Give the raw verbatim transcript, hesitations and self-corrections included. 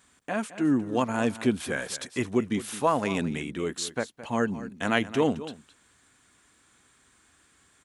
After what I've confessed, it would be folly in me to expect pardon, and I don't.